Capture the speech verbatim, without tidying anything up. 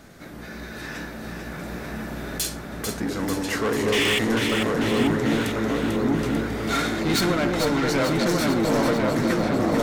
Put these in a little tray over here. Usually when I pull these out, usually when I pull these out,